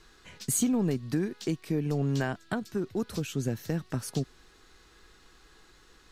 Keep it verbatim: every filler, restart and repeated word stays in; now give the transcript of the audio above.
Si l'on est deux et que l'on a un peu autre chose à faire parce qu'on